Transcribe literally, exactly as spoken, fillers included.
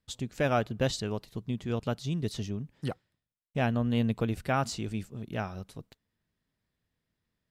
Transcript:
is natuurlijk veruit het beste wat hij tot nu toe had laten zien dit seizoen. Ja. Ja, en dan in de kwalificatie, of ja, dat wat